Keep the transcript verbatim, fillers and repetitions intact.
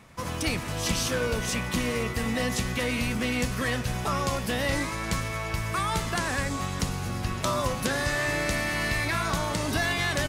She shoved, she kicked, and then she gave me a grin. Oh dang, oh dang, oh dang.